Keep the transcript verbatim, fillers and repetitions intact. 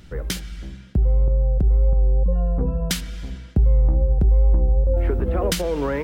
Should the telephone ring